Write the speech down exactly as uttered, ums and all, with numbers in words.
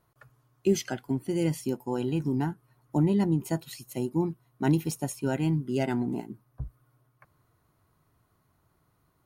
Euskal Konfederazioko eleduna honela mintzatu zitzaigun manifestazioaren biharamunean.